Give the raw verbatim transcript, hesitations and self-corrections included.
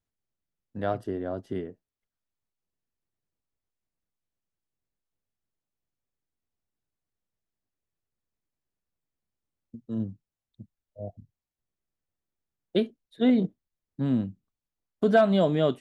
了解了解。嗯。哦。诶，所以，嗯，不知道你有没有